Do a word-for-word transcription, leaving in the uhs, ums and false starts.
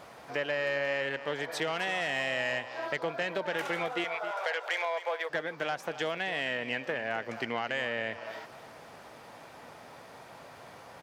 delle posizioni e, e contento per il primo team, per il primo podio della stagione e niente, a continuare